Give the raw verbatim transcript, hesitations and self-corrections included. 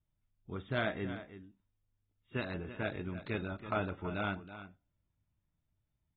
وسائل، سأل سائل كذا قال فلان.